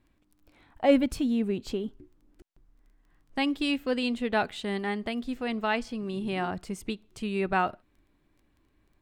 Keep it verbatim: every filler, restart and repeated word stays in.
Over to you, Ruchi. Thank you for the introduction, and thank you for inviting me here to speak to you about